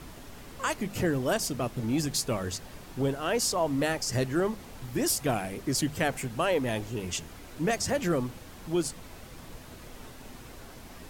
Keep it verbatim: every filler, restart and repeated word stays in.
I could care less about the music stars. When I saw Max Headroom, this guy is who captured my imagination. Max Headroom was